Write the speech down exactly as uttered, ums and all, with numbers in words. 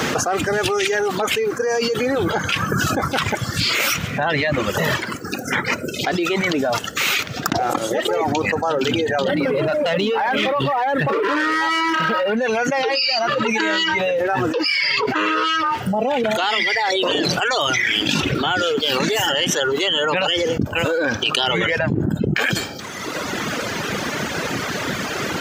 sir करे तो यार मस्ती उतरे ये दिन यार याद हो बता अभी के नहीं दिखाओ ये तो वो तुम्हारा लेके जाओ तड़ी आयर करो को आयर करो उन्हें लड़ने आई यार तो दिख रहा है एड़ा मत मरो यार कारो कदा आई हेलो मारो जे हो गया है सर जे नेड़ो करे जे ई कारो